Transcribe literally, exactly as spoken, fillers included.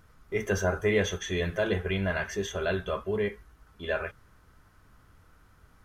Estas arterias occidentales brindan acceso al Alto Apure y la región.